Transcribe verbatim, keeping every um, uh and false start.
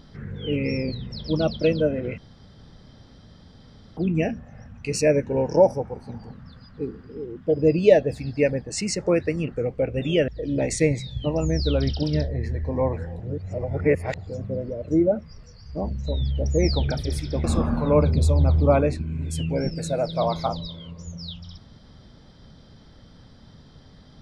eh, una prenda de cuña que sea de color rojo, por ejemplo. Eh, eh, perdería definitivamente, sí se puede teñir, pero perdería la esencia. Normalmente la vicuña es de color, a lo mejor que por allá arriba, ¿no? Con café, con cafecito. Esos colores que son naturales se puede empezar a trabajar.